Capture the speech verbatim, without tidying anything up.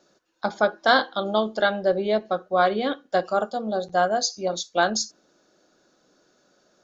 Afectar el nou tram de via pecuària d'acord amb les dades i els plans que s'han elaborat.